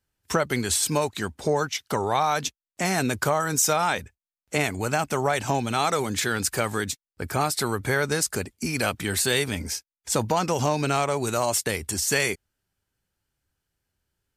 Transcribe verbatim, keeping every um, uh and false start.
prepping to smoke your porch, garage, and the car inside. And without the right home and auto insurance coverage, the cost to repair this could eat up your savings. So bundle home and auto with Allstate to save.